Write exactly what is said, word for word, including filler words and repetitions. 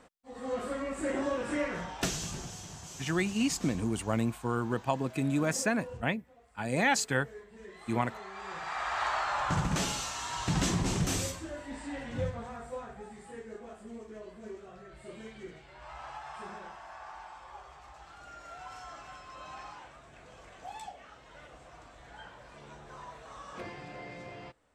Marjorie Eastman, who was running for Republican U S Senate, right? I asked her, you want to...